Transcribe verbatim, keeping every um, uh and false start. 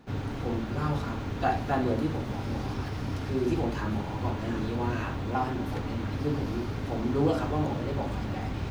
ผมเล่าครับแต่แต่เหมือนที่ผมบอกหมอคือที่ผมถามหมอก่อนหน้านี้ว่าเล่าให้หมอฟังได้ไหมซึ่งผมผมรู้แล้วครับว่าหมอไม่ได้บอกใคร